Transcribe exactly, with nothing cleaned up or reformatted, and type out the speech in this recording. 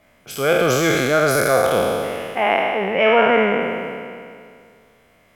στο έτος δύο χιλιάδες δεκαοκτώ. Ε, εγώ δεν...